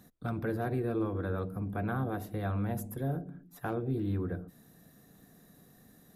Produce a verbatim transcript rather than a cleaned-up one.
L'empresari de l'obra del campanar va ser el mestre Salvi Lliura.